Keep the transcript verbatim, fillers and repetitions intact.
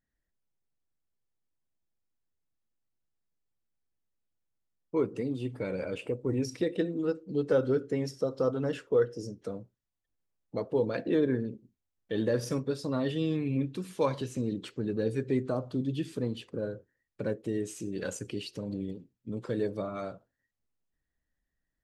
Pô, entendi, cara. Acho que é por isso que aquele lu- lutador tem isso tatuado nas costas, então. Mas, pô, maneiro. Ele deve ser um personagem muito forte, assim. Ele, tipo, ele deve peitar tudo de frente pra, pra ter esse, essa questão de nunca levar.